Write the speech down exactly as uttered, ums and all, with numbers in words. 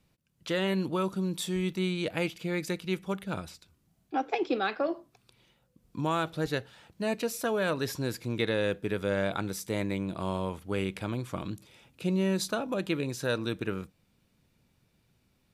Jan, welcome to the Aged Care Executive Podcast. Well, thank you, Michael. My pleasure. Now, just so our listeners can get a bit of an understanding of where you're coming from, can you start by giving us a little bit of